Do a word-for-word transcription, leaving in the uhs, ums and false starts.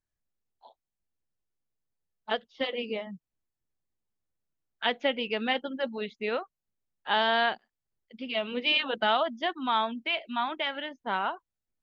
अच्छा ठीक है। अच्छा ठीक है, मैं तुमसे पूछती हूँ। अ, ठीक है, मुझे ये बताओ, जब माउंटे माउंट एवरेस्ट था